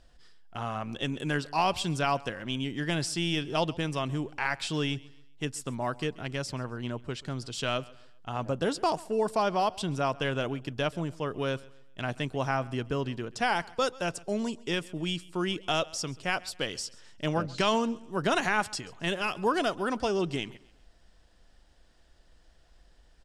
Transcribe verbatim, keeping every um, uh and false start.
Um, and, and there's options out there. I mean, you're going to see, it all depends on who actually hits the market, I guess, whenever, you know, push comes to shove. Uh, but there's about four or five options out there that we could definitely flirt with, and I think we'll have the ability to attack, but that's only if we free up some cap space. And we're going, we're going to have to. And uh, we're going to, we're going to play a little game here.